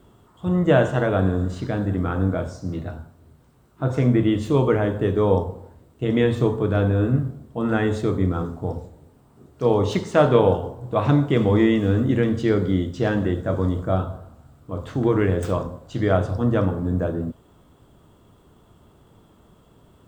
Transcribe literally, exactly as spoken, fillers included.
혼자 살아가는 시간들이 많은 것 같습니다. 학생들이 수업을 할 때도 대면 수업보다는 온라인 수업이 많고, 또 식사도 또 함께 모여있는 이런 지역이 제한되어 있다 보니까 뭐 투고를 해서 집에 와서 혼자 먹는다든지,